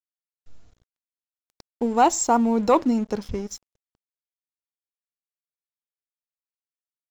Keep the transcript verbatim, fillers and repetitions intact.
У вас самый удобный интерфейс